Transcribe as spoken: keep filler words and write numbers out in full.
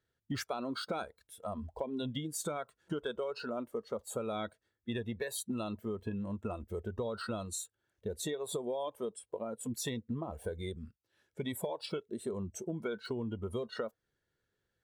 Die Spannung steigt. Am kommenden Dienstag führt der Deutsche Landwirtschaftsverlag wieder die besten Landwirtinnen und Landwirte Deutschlands. Der Ceres Award wird bereits zum zehnten Mal vergeben. Für die fortschrittliche und umweltschonende Bewirtschaftung